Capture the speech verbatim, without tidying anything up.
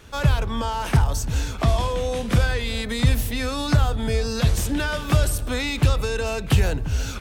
Out of my house. Oh baby, if you love me, let's never speak of it again.